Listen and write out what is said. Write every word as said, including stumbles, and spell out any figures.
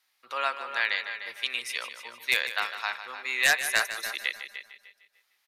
Antolakundearen definizio, funtzio eta jardunbideak zehaztu ziren.